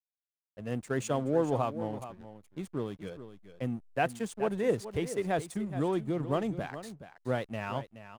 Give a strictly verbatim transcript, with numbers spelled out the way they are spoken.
And then Treshaun Ward will have moments. He's really good. And that's just what it is. K-State has two really good running backs right now.